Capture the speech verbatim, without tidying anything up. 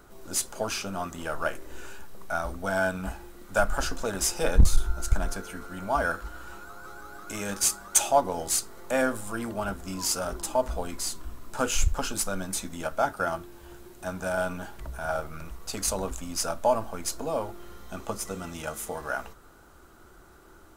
this portion on the uh, right. Uh, when that pressure plate is hit, that's connected through green wire, it toggles every one of these uh, top hoiks, push, pushes them into the uh, background, and then um, takes all of these uh, bottom hoiks below and puts them in the uh, foreground.